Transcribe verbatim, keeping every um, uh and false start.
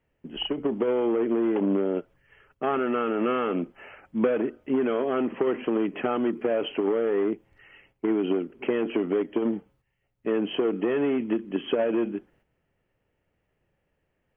the Super Bowl lately, and uh, on and on and on. But, you know, unfortunately, Tommy passed away. He was a cancer victim. And so Denny d- decided